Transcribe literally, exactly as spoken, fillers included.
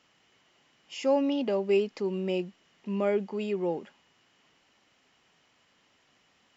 show me the way to May Mergui Road